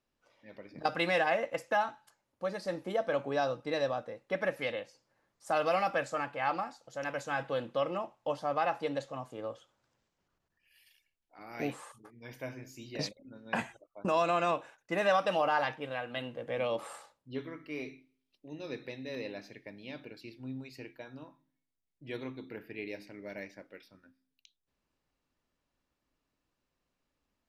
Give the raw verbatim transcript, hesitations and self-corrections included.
Me parece. La primera, ¿eh? Esta puede ser sencilla, pero cuidado, tiene debate. ¿Qué prefieres? ¿Salvar a una persona que amas, o sea, una persona de tu entorno, o salvar a cien desconocidos? Ay, Uf. no está sencilla, ¿eh? Es- No, no es nada fácil. No, no, no. Tiene debate moral aquí realmente, pero uf, Yo creo que uno depende de la cercanía, pero si es muy, muy cercano, yo creo que preferiría salvar a esa persona.